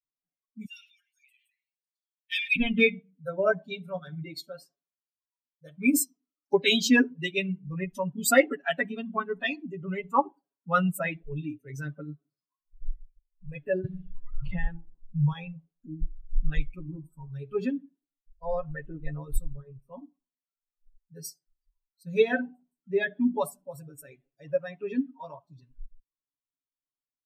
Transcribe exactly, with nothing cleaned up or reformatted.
Eminented, the word came from ambidextrous. That means potential, they can donate from two sides, but at a given point of time, they donate from one side only. For example, metal can bind to nitro group from nitrogen, or metal can also bind from this. So here there are two poss possible sides, either nitrogen or oxygen.